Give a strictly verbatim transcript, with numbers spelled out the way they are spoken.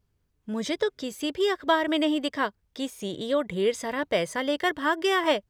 मुझे तो किसी भी अखबार में नहीं दिखा कि सी ई ओ ढेर सारा पैसा लेकर भाग गया है।